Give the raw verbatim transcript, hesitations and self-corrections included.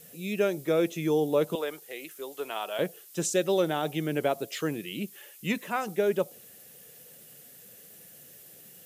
You don't go to your local M P, Phil Donato, to settle an argument about the Trinity. You can't go to